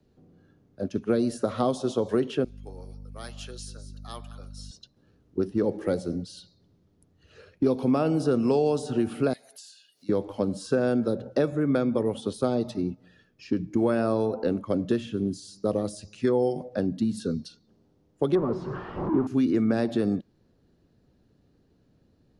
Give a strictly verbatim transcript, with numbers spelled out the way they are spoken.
and to grace the houses of rich and poor, the righteous and outcast, with your presence. Your commands and laws reflect your concern that every member of society should dwell in conditions that are secure and decent. Forgive us if we imagined